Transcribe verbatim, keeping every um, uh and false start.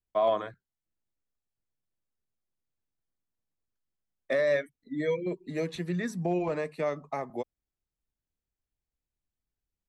Pau, né? É, e eu, e eu tive Lisboa, né? Que a- agora